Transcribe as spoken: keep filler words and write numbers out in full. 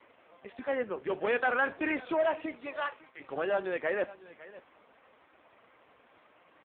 Estoy cayendo. Yo voy a tardar tres horas en llegar. ¿Y cómo hay daño de caída?